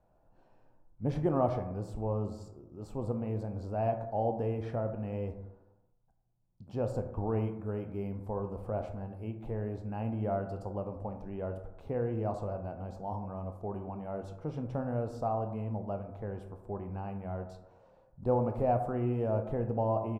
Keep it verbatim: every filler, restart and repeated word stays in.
Michigan rushing, this was this was amazing. Zach All-Day Charbonnet, just a great, great game for the freshman. Eight carries, ninety yards, that's eleven point three yards per carry. He also had that nice long run of forty-one yards. Christian Turner has a solid game, eleven carries for forty-nine yards. Dylan McCaffrey uh, carried the ball